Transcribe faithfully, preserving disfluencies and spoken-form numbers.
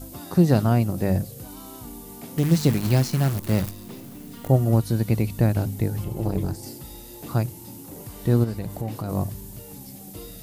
苦じゃないので、でむしろ癒しなので、今後も続けていきたいなっていうふうに思います。はい。ということで、今回は